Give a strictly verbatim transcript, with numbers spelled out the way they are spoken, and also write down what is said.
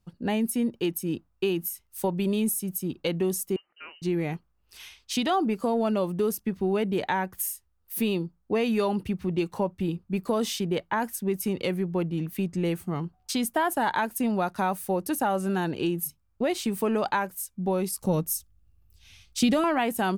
nineteen eighty-eight for Benin City, Edo State, Nigeria. She don become one of those people where they act film where young people they copy because she dey act wetin everybody fit learn from. She starts her acting waka for two thousand eight where she follow act Boy Scouts. She don write and